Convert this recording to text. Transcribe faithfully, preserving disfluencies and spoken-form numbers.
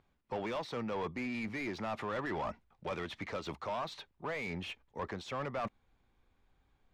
But we also know a B E V is not for everyone, whether it's because of cost, range, or concern about